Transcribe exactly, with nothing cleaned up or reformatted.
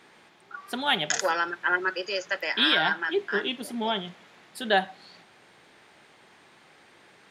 Semuanya, Pak. Oh, alamat-alamat itu ya, Ustaz ya? Iya, alamat, itu, itu semuanya. Sudah.